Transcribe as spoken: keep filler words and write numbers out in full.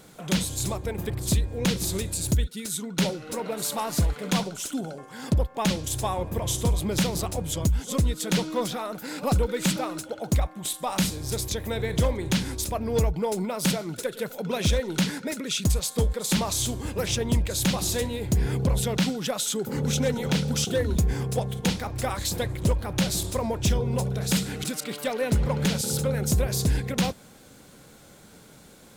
Dost zmaten fikci ulic, lici zpětí s rudou. Problém svázel krvavou stuhou. Pod parou spál prostor, zmizel za obzor. Zornice do kořán, hladový štán. Po okapu spásy, ze střech nevědomí. Spadnul rovnou na zem, teď je v obležení. Nejbližší cestou krz masu, lešením ke spasení. Prozřel k úžasu, už není odpuštění. Pod po kapkách stek do kapes, promočil notes. Vždycky chtěl jen progres, byl jen stres, krvav